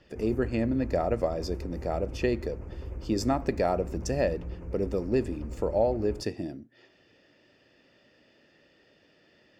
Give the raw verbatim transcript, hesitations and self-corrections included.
Abraham and the God of Isaac and the God of Jacob. He is not the God of the dead, but of the living, for all live to him.